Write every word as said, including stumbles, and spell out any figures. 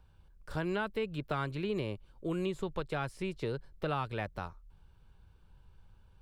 खन्ना ते गीतांजलि ने उन्नी सौ पचासी च तलाक लैता।